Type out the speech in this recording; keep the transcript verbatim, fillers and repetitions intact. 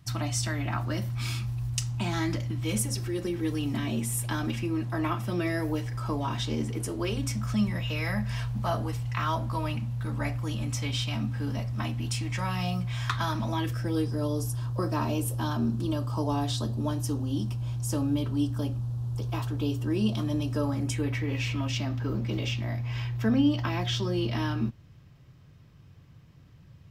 That's what I started out with. And this is really, really nice. Um, if you are not familiar with co-washes, it's a way to clean your hair, but without going directly into shampoo that might be too drying. Um, a lot of curly girls or guys, um, you know, co-wash like once a week. So midweek, like after day three, and then they go into a traditional shampoo and conditioner. For me, I actually, um,